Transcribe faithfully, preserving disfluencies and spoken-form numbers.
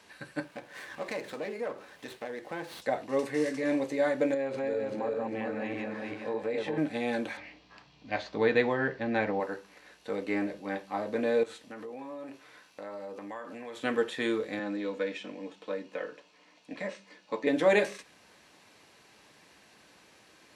Okay, so there you go. Just by request, Scott Grove here again with the Ibanez, the Margom, and the, and the Ovation, and that's the way they were in that order. So again, it went Ibanez number one, uh, the Martin was number two, and the Ovation one was played third. Okay, hope you enjoyed it.